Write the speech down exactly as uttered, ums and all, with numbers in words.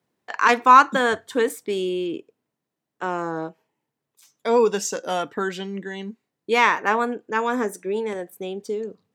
I bought the Twisby. Uh, oh, the uh, Persian green. Yeah, that one. That one has green in its name too.